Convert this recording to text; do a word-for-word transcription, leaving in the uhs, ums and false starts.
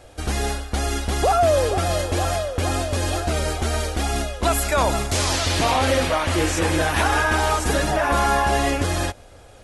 Let's go. Party Rock is in the house tonight.